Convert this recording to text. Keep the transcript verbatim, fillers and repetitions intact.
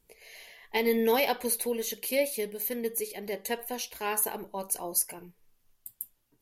Eine neuapostolische Kirche befindet sich an der Töpferstraße am Ortsausgang.